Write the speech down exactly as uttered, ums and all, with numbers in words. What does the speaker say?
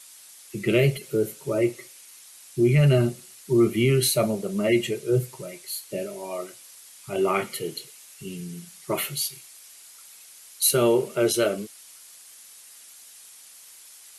a great earthquake. We're going to review some of the major earthquakes that are highlighted in prophecy. So as a